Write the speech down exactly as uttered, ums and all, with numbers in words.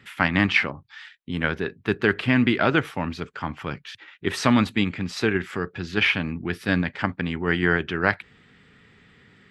financial. You know, that, that there can be other forms of conflict. If someone's being considered for a position within a company where you're a director,